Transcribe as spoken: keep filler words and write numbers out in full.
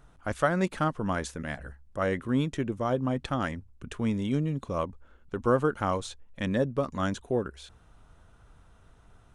I finally compromised the matter by agreeing to divide my time between the Union Club, the Brevoort House, and Ned Buntline's quarters.